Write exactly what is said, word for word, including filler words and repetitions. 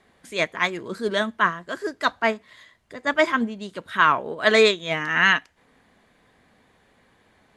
เสียใจอยู่ก็คือเรื่องปลาก็คือกลับไปก็จะไปทำดีๆกับเขาอะไรอย่างเงี้ย